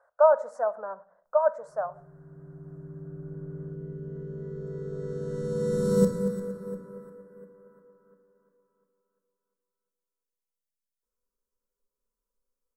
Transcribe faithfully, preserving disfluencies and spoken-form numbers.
Guard yourself, man. Guard yourself.